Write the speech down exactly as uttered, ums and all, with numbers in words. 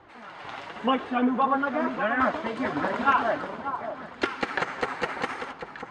Mike, can I move up on that guy? No, no, no, stay here.